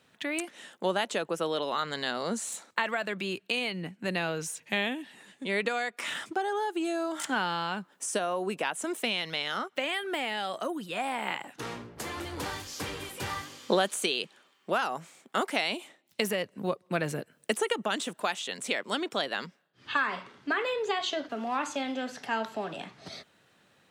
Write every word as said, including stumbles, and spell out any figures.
Well, that joke was a little on the nose. I'd rather be in the nose. Huh? You're a dork, but I love you. Aw. So we got some fan mail. Fan mail. Oh, yeah. Let's see. Well, okay. Is it, what? what is it? It's like a bunch of questions. Here, let me play them. Hi, my name's Asher from Los Angeles, California.